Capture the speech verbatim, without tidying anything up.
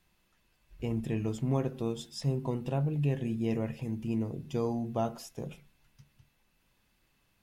Entre los muertos se encontraba el guerrillero argentino Joe Baxter.